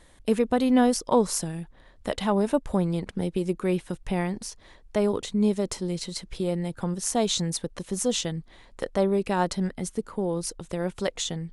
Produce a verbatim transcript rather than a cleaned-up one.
Everybody knows also that however poignant may be the grief of parents, they ought never to let it appear in their conversations with the physician that they regard him as the cause of their affliction.